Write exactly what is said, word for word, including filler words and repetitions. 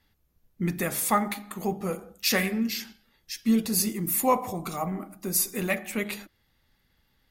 Mit der Funkgruppe Change spielte sie im Vorprogramm des Electric